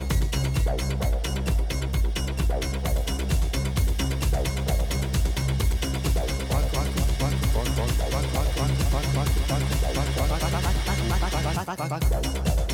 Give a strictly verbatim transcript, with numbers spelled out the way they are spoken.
Back, back, back, back, back, back, back, back, back, back, back, back, back, back, back, back, back, back, back, back, back, back,